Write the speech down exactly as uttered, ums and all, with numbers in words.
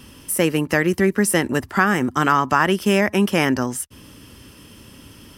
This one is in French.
saving thirty-three percent with Prime on all body care and candles.